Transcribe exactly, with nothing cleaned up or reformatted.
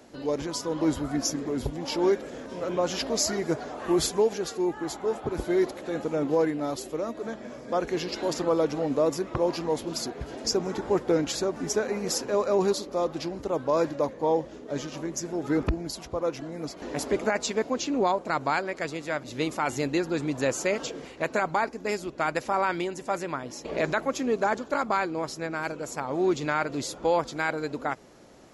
Agora, gestão dois mil e vinte e cinco, dois mil e vinte e oito, a gente consiga, com esse novo gestor, com esse novo prefeito que está entrando agora, Inácio Franco, né, para que a gente possa trabalhar de mão dadas em prol do nosso município. Isso é muito importante, isso, é, isso, é, isso é, é o resultado de um trabalho da qual a gente vem desenvolvendo para o município de Pará de Minas. A expectativa é continuar o trabalho, né, que a gente já vem fazendo desde dois mil e dezessete, é trabalho que dá resultado, é falar menos e fazer mais. É dar continuidade ao trabalho nosso, né, na área da saúde, na área do esporte, na área da educação.